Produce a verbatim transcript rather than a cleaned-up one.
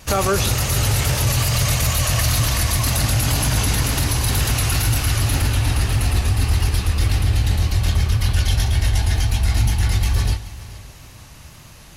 covers.